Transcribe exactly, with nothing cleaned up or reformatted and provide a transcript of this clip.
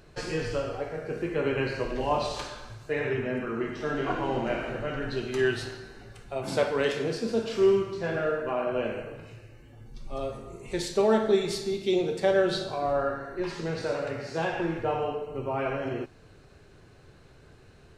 Is the, I got to think of it as the lost family member returning home after hundreds of years of separation. This is a true tenor violin. Uh, historically speaking, the tenors are instruments that are exactly double the violin.